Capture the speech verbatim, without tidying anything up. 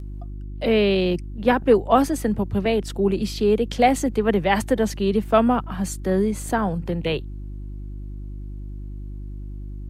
Øh, jeg blev også sendt på privatskole i sjette klasse. Det var det værste, der skete for mig, og har stadig savn den dag.